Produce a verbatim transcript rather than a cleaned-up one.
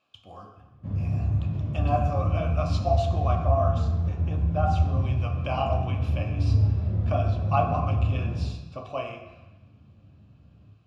sport. And, and as a, a small school like ours, it, it, that's really the battle we face, because I want my kids to play